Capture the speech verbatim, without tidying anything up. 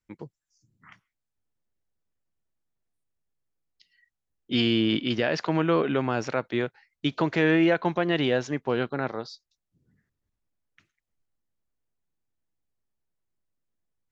tiempo. Y, y ya es como lo, lo más rápido. ¿Y con qué bebida acompañarías mi pollo con arroz?